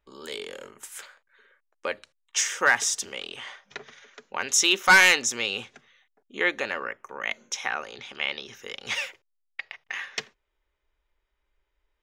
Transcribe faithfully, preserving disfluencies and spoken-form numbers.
live. But trust me, once he finds me, you're gonna regret telling him anything.